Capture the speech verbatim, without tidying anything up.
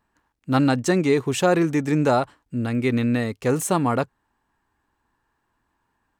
ನನ್ನಜ್ಜಂಗೆ ಹುಷಾರಿಲ್ದಿದ್ರಿಂದ ನಂಗೆ ನೆನ್ನೆ ಕೆಲ್ಸ ಮಾಡಕ್